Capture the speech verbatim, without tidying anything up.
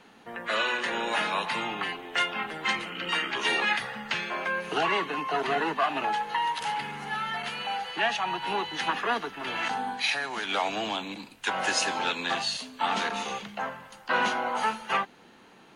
الروح طول روح. غريب انت وغريب امرك. ليش عم بتموت؟ مش مفروض تموت. حاول عموما تبتسم للناس، معلش.